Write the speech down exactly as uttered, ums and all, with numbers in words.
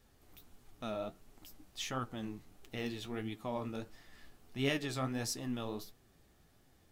uh, sharpen edges, whatever you call them. The the edges on this end mill is